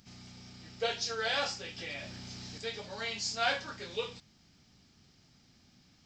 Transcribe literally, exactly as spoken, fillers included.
You bet your ass they can. You think a Marine sniper can look